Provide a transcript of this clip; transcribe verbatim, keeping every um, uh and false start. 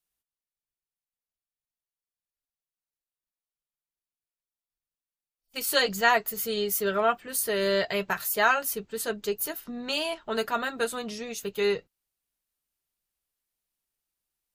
C'est ça, exact. C'est c'est vraiment plus euh, impartial, c'est plus objectif, mais on a quand même besoin de juges. Fait que